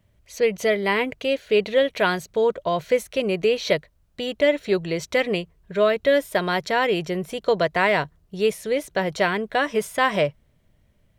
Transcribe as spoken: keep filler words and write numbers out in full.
Switzerland के Federal transport office के निदेशक, पीटर फ़्यूगलिस्टर ने, रॉयटर्स समाचार एजेंसी को बताया, ये स्विस पहचान का हिस्सा है.